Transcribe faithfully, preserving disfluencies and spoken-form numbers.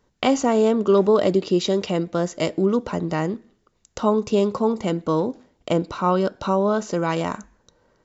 S I M Global Education Campus at Ulu Pandan, Tong Tien Kung Temple and Power Power Seraya